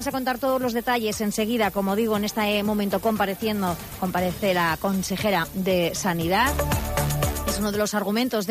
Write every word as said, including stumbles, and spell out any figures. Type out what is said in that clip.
Vamos a contar todos los detalles enseguida, como digo, en este momento compareciendo, comparece la consejera de Sanidad. Es uno de los argumentos de